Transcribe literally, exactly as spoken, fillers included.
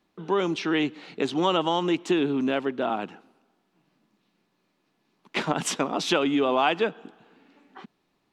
Broomtree is one of only two who never died. God said, I'll show you, Elijah.